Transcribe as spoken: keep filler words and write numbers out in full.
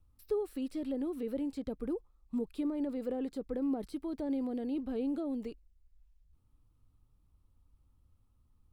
వస్తువు ఫీచర్లను వివరించేటప్పుడు ముఖ్యమైన వివరాలు చెప్పడం మర్చిపోతానేమోనని భయంగా ఉంది.